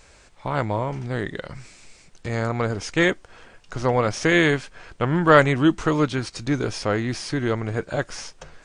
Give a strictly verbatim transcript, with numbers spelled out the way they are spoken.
Hi, Mom. There you go. And I'm going to hit escape because I want to save. Now remember, I need root privileges to do this, so I use sudo. I'm going to hit X